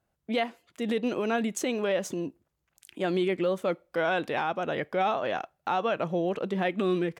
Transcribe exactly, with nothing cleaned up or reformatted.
ja, det er lidt en underlig ting, hvor jeg, sådan, jeg er mega glad for at gøre alt det arbejde, jeg gør, og jeg arbejder hårdt, og det har ikke noget med